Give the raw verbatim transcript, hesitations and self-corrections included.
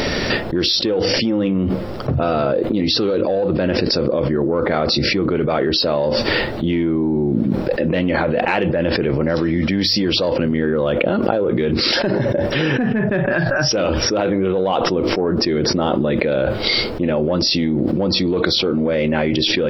you're still feeling, uh, you know, you still got all the benefits of, of your workouts. You feel good about yourself. You, and then you have the added benefit of whenever you do see yourself in a mirror, you're like, oh, I look good. so, so I think there's a lot to look forward to. It's not like a, you know, once you once you look a certain way, now you just feel like